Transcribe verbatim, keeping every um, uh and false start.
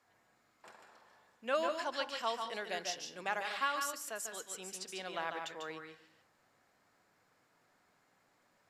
No public health intervention, no matter how successful it seems to be in a laboratory,